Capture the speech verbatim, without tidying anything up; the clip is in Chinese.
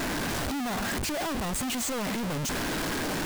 那么这二百三十四万日本